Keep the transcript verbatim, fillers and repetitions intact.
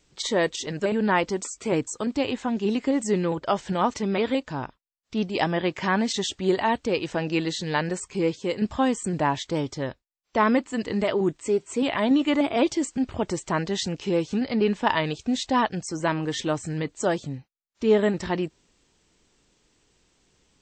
Church in the United States und der Evangelical Synod of North America, die die amerikanische Spielart der evangelischen Landeskirche in Preußen darstellte. Damit sind in der U C C einige der ältesten protestantischen Kirchen in den Vereinigten Staaten zusammengeschlossen mit solchen, deren Tradition